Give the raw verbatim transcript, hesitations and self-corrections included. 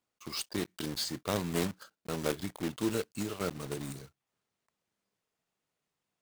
sosté principalment en l'agricultura i ramaderia.